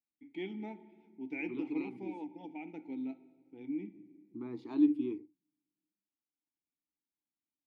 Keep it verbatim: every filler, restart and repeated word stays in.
الكلمة وتعد حروفها الرئيسي. وهتقف عندك والّا لأ، فاهمني؟ ماشي، أ، ي.